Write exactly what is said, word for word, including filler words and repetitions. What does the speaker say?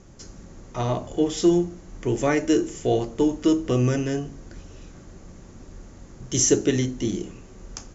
are also provided for total permanent disability.